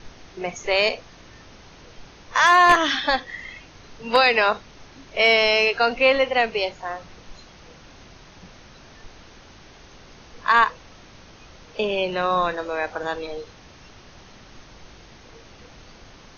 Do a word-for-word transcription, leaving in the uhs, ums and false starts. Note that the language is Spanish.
me sé... ¡Ah! Bueno, eh, ¿con qué letra empieza? Ah, eh, no, no me voy a acordar ni ahí.